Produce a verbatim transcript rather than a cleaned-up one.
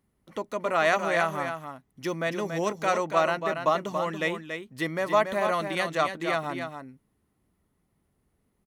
ਤੋਂ ਘਬਰਾਇਆ ਹੋਇਆ ਹਾਂ ਜੋ ਮੈਨੂੰ ਹੋਰ ਕਾਰੋਬਾਰਾਂ ਦੇ ਬੰਦ ਹੋਣ ਲਈ ਜ਼ਿੰਮੇਵਾਰ ਠਹਿਰਾਉਂਦੀਆਂ ਜਾਪਦੀਆਂ ਹਨ।